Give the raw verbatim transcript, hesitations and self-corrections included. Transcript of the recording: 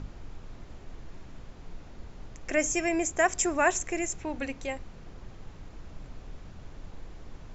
красивые места в чувашской республике